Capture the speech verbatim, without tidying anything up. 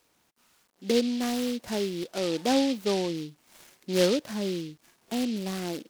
Đêm nay thầy ở đâu rồi? Nhớ thầy, em lại